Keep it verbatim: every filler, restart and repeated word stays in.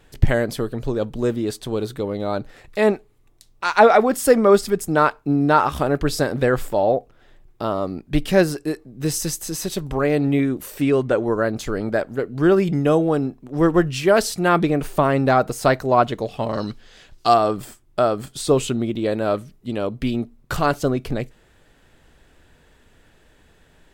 parents who are completely oblivious to what is going on. And I, I would say most of it's not not one hundred percent their fault. Um, because it, this is such a brand new field that we're entering that really no one, we're, we're just now beginning to find out the psychological harm of, of social media and of, you know, being constantly connected.